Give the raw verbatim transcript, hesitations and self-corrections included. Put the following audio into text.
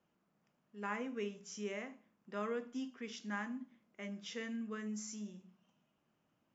Lai Weijie Dorothy Krishnan and Chen Wen Hsi